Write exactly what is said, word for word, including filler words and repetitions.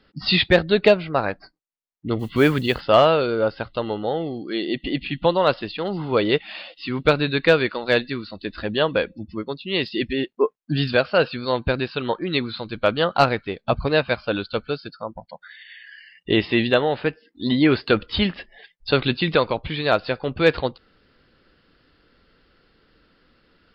Si je perds deux caves, je m'arrête. Donc vous pouvez vous dire ça euh, à certains moments, où, et, et, puis, et puis pendant la session, vous voyez, si vous perdez deux caves et qu'en réalité vous vous sentez très bien, bah, vous pouvez continuer. Et, puis oh, vice versa, si vous en perdez seulement une et que vous vous sentez pas bien, arrêtez. Apprenez à faire ça, le stop loss c'est très important. Et c'est évidemment en fait lié au stop tilt, sauf que le tilt est encore plus général. C'est-à-dire qu'on peut être en